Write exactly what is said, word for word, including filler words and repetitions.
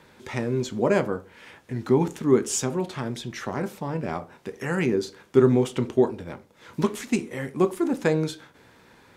pens, whatever, and go through it several times and try to find out the areas that are most important to them. Look for the, look for the things